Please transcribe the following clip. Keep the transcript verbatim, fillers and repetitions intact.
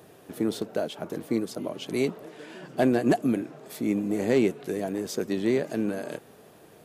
ألفين وستة عشر حتى ألفين وسبعة وعشرين أن نأمل في نهاية يعني الاستراتيجية أن